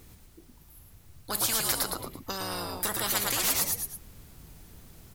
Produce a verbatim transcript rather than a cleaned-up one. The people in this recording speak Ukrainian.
Оці от пропагандисти,